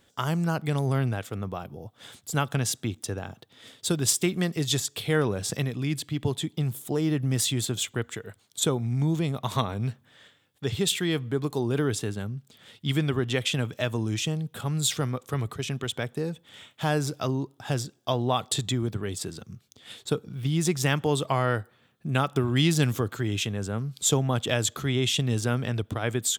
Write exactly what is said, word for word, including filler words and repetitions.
I'm not going to learn that from the Bible. It's not going to speak to that. So the statement is just careless, and it leads people to inflated misuse of Scripture. So moving on, the history of biblical lyricism, even the rejection of evolution, comes from, from a Christian perspective, has a, has a lot to do with racism. So these examples are not the reason for creationism, so much as creationism and the private